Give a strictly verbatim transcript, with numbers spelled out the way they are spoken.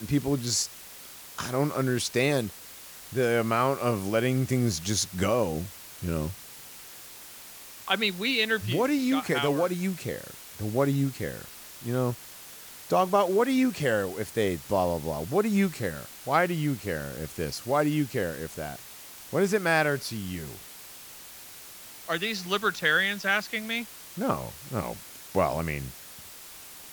And people just, I don't understand the amount of letting things just go, you know. I mean, we interviewed What do you Scott care? Howard. The what do you care? The what do you care? You know? Dogbot, what do you care if they blah, blah, blah? What do you care? Why do you care if this? Why do you care if that? What does it matter to you? Are these libertarians asking me? No, no. Well, I mean,